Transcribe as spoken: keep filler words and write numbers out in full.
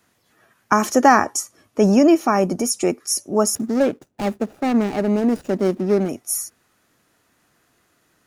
After that, the unified districts were split as the former administrative units.